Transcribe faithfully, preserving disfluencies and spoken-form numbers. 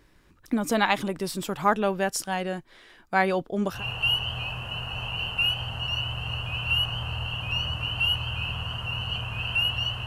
En dat zijn eigenlijk dus een soort hardloopwedstrijden waar je op onbegaafd...